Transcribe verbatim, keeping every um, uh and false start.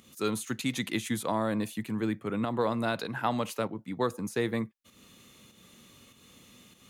the strategic issues are and if you can really put a number on that and how much that would be worth in saving.